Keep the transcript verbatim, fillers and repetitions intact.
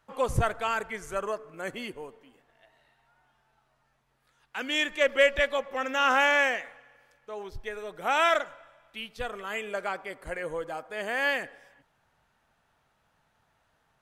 को सरकार की जरूरत नहीं होती है। अमीर के बेटे को पढ़ना है तो उसके तो घर टीचर लाइन लगा के खड़े हो जाते हैं।